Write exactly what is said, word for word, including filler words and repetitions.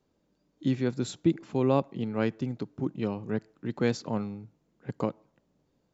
if you have to speak follow up in writing to put your request on record